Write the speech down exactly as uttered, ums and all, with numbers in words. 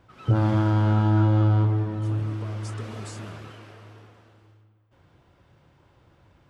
Final box demo soon.